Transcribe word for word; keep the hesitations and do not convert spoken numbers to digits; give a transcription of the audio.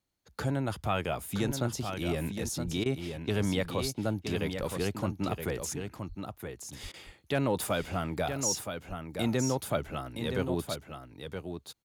können nach Paragraph vierundzwanzig E N S I G ihre Mehrkosten dann direkt auf ihre Kunden abwälzen. Der Notfallplan Gas. In dem Notfallplan, er beruht